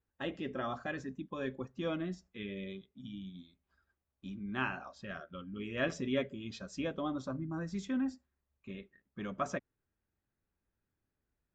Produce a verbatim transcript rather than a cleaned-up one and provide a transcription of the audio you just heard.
hay que trabajar ese tipo de cuestiones eh, y, y nada, o sea, lo, lo ideal sería que ella siga tomando esas mismas decisiones, que, pero pasa